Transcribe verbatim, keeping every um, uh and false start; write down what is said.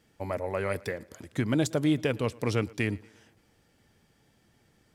numerolla jo eteenpäin. kymmenestä viiteentoista prosenttiin